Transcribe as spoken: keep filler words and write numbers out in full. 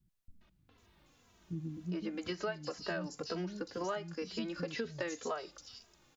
Я тебе дизлайк поставил, потому что ты лайкаешь. Я не хочу ставить лайк.